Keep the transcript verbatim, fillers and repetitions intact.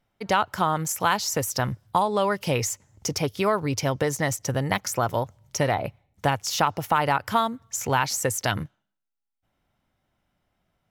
dot com slash system, all lowercase, to take your retail business to the next level today. That's shopify dot com slash system.